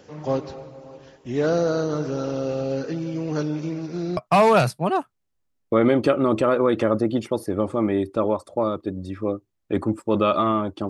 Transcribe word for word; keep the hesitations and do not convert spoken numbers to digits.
قد يا أيها الإنسان. Ah ouais, à ce point-là? Ouais, même, car... non, car... ouais, Karate Kid, je pense que c'est vingt fois, mais Star Wars trois, peut-être dix fois. Et Kung Fu Panda un, quinze